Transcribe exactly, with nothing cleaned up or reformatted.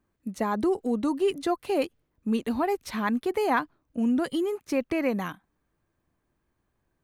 ᱡᱟᱹᱫᱩ ᱩᱫᱩᱜᱤᱡ ᱡᱚᱠᱷᱮᱡ ᱢᱤᱫ ᱦᱚᱲᱮ ᱪᱷᱟᱱ ᱠᱮᱫᱮᱭᱟ ᱩᱱᱫᱚ ᱤᱧᱤᱧ ᱪᱮᱴᱮᱨ ᱮᱱᱟ ᱾